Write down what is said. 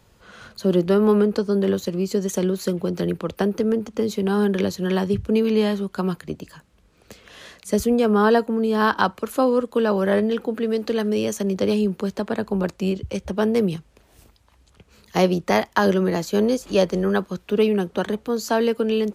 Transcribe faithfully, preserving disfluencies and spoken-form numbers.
sobre todo en momentos donde los servicios de salud se encuentran importantemente tensionados en relación a la disponibilidad de sus camas críticas. Se hace un llamado a la comunidad a, por favor, colaborar en el cumplimiento de las medidas sanitarias impuestas para combatir esta pandemia, a evitar aglomeraciones y a tener una postura y un actuar responsable con el